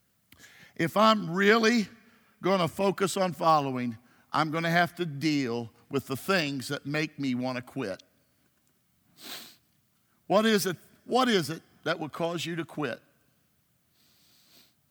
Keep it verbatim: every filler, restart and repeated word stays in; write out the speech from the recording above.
If I'm really going to focus on following, I'm going to have to deal with the things that make me want to quit. What is it? What is it that will cause you to quit?